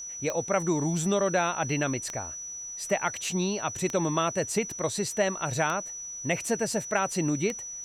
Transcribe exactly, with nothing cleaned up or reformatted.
je opravdu různorodá a dynamická. Jste akční a přitom máte cit pro systém a řád? Nechcete se v práci nudit?